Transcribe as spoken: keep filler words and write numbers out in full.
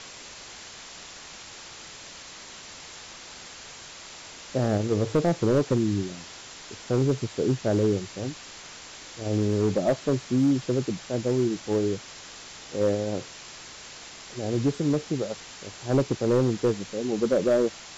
آه، ببساطة عشان هو كان الساندوتش الشقيق فعليا، فاهم؟ يعني وده أصلا في شبكة دفاع جوي قوية. آه، يعني جيش المصري بقى في في حالة قتالية ممتازة، فاهم؟ وبدأ بقى